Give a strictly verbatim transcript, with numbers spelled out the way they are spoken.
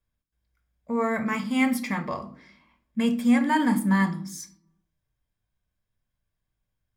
Or my hands tremble. Me tiemblan las manos.